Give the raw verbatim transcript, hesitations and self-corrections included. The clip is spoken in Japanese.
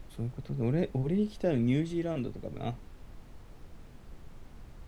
そういうことで、俺、俺行きたいのニュージーランドとかだな。